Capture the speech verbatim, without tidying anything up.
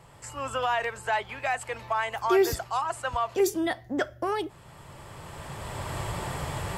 Exclusive items that you guys can find on there's, this awesome up. There's no the only.